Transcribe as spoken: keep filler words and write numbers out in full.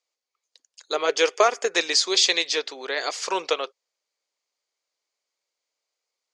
La maggior parte delle sue sceneggiature affrontano